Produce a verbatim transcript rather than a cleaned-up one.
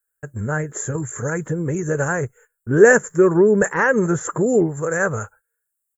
That night so frightened me that I left the room and the school forever.